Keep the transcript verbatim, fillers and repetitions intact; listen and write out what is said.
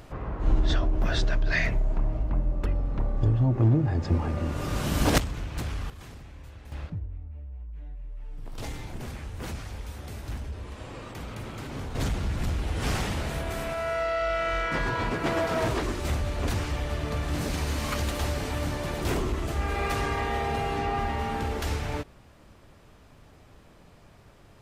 So what's the plan? There's hoping you had some ideas.